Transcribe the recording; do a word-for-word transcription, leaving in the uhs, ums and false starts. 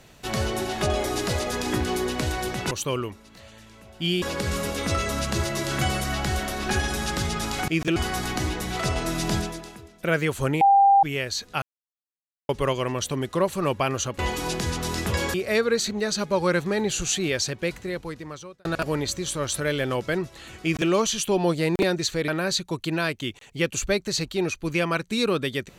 Αποστόλου. Η... Η δηλ... ραδιοφωνία πι ες το πρόγραμμα στο μικρόφωνο πάνω από... Η έβρεση μιας απαγορευμένης ουσίας επέκτρια που ετοιμαζόταν να αγωνιστεί στο Australian Open, οι δηλώσεις του ομογενή αντισφαιρικού Κοκκινάκη για τους παίκτες εκείνους που διαμαρτύρονται για τη